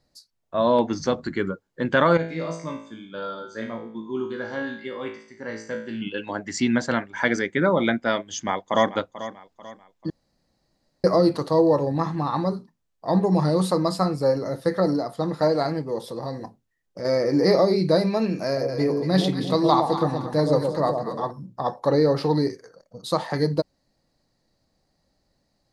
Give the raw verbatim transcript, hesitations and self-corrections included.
اه بالظبط كده. انت رايك ايه اصلا في ال- زي ما بيقولوا كده، هل الاي اي تفتكر هيستبدل المهندسين مثلا في حاجه زي كده، ولا انت مش مع القرار ده؟ اي تطور ومهما عمل عمره ما هيوصل مثلا زي الفكره اللي افلام الخيال العلمي بيوصلها لنا. الاي اي دايما آه، بي- ماشي بيطلع فكره ممتازه وفكره عب- عب- عبقريه وشغل صح جدا.